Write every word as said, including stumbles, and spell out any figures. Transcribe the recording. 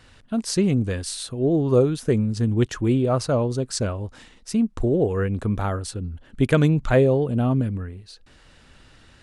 And seeing this, all those things in which we ourselves excel seem poor in comparison, becoming pale in our memories.